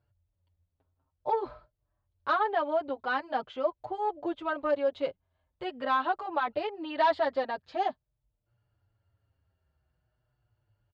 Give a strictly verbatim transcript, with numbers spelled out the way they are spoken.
ઓહ! આ નવો દુકાન નકશો ખૂબ ગૂંચવણભર્યો છે. તે ગ્રાહકો માટે નિરાશાજનક છે.